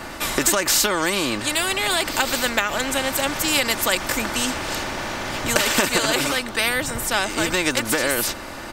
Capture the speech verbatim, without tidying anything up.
It's like serene. You know when you're like up in the mountains and it's empty and it's like creepy? You like feel like like bears and stuff. You like, think it's, it's bears? Just,